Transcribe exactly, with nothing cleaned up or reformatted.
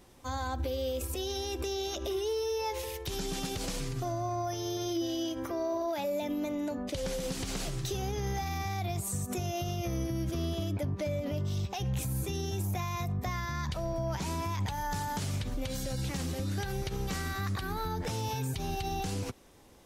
A, B, C, D, E, F, G, H, I, K, L, M, N, O, P, Q, R, S, T, U, V, W, X, Y, Z, O, E, Ö. Nu så kan vi sjunga A, B, C.